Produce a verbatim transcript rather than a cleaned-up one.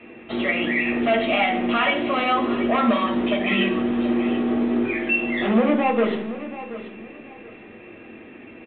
such as potting soil or moss, can be used. And what about this?